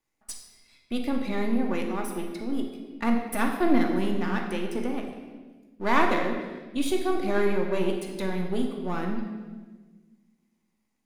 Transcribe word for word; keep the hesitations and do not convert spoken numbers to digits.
Be comparing your weight loss week to week, and definitely not day to day. Rather, you should compare your weight during week one